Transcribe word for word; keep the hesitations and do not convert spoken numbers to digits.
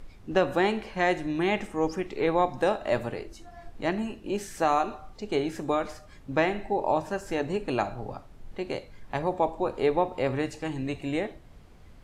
The bank has made profit above the average, यानी इस साल, ठीक है, इस वर्ष बैंक को औसत से अधिक लाभ हुआ। ठीक है, आई होप आपको एबव एवरेज का हिंदी क्लियर